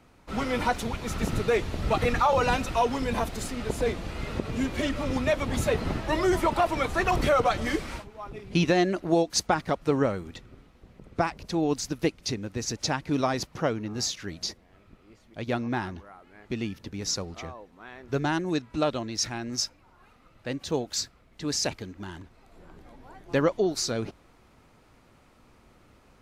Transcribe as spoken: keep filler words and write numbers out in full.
Women had to witness this today, but in our lands, our women have to see the same. You people will never be safe. Remove your governments, they don't care about you. He then walks back up the road, back towards the victim of this attack who lies prone in the street. A young man, believed to be a soldier. The man with blood on his hands then talks to a second man. There are also